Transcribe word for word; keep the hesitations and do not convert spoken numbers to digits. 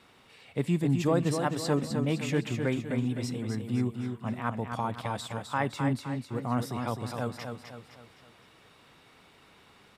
If you've enjoyed this episode, make sure to rate and leave us a review on Apple Podcasts or iTunes. It would honestly help us out.